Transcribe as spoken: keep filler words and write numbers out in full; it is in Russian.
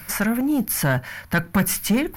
сравниться. Так под стельку